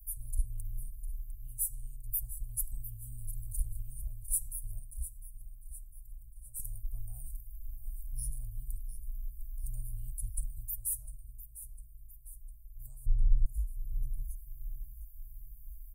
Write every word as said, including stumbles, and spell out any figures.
fenêtre au milieu et essayez de faire correspondre les lignes de votre grille avec cette fenêtre. Là, ça a l'air pas mal. Je valide. Et là, vous voyez que toute notre façade va revenir beaucoup plus.